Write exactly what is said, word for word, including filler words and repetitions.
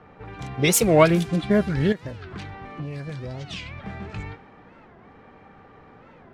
Desse mole, hein? A gente veio outro dia, cara. É verdade.